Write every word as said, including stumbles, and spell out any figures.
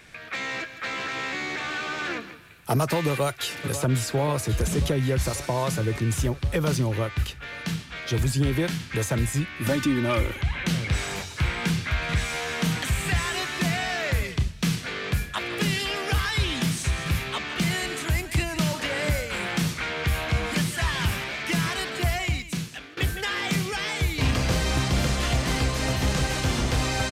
Amateurs de rock, le samedi soir, c'est à C K I A que ça se passe avec l'émission Évasion Rock. Je vous y invite le samedi vingt et une heures.